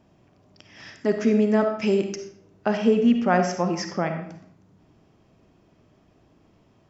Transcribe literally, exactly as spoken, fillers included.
the criminal paid a heavy price for his crime